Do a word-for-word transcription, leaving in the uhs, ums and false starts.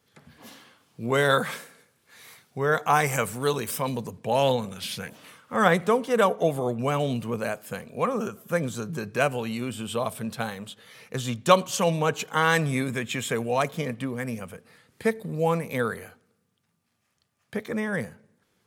where, where I have really fumbled the ball in this thing. All right, don't get overwhelmed with that thing. One of the things that the devil uses oftentimes is he dumps so much on you that you say, well, I can't do any of it. Pick one area. Pick an area.